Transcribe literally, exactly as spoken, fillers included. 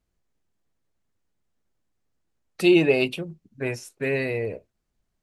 Sí, de hecho, de este.